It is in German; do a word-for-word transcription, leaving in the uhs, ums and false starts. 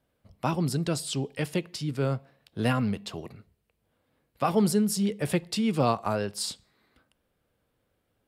Warum sind das so effektive Lernmethoden? Warum sind sie effektiver als